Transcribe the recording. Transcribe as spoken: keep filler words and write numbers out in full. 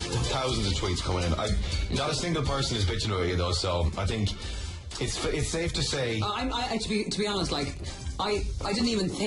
thousands of tweets coming in. I, not a single person is bitching about you though, so I think it's it's safe to say. Uh, I'm, I, to be to be honest, like I I didn't even think.